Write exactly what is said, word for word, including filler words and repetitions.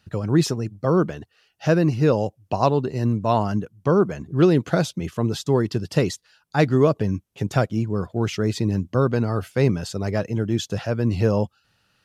And recently, bourbon, Heaven Hill bottled in bond bourbon really impressed me from the story to the taste. I grew up in Kentucky where horse racing and bourbon are famous, and I got introduced to Heaven Hill